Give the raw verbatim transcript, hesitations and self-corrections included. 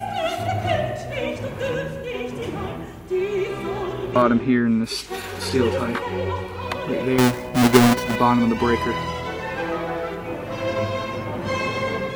Bottom here in this steel pipe, right there, and we go into the bottom of the breaker.